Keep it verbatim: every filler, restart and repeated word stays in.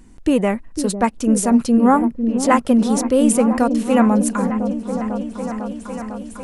Peter, suspecting something wrong, slackened his pace and caught Philemon's arm.